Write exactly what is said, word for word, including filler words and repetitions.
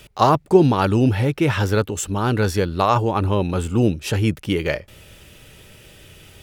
آپ کو معلوم ہے کہ حضرت عثمان رضی اللہ عنہ مظلوم شہید کیے گئے۔